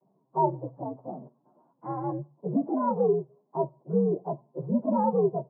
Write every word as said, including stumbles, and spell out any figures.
as the sun. Um, he can always, uh, we, uh, he can always